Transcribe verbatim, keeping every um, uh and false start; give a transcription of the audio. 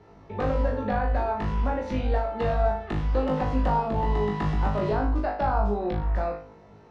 Belum tentu datang, mana silapnya? Tolong kasih tahu apa yang ku tak tahu. Kau